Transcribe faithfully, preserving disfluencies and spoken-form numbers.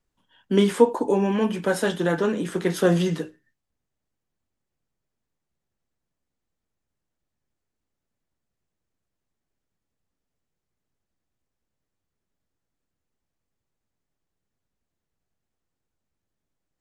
Mais il faut qu'au moment du passage de la donne, il faut qu'elle soit vide.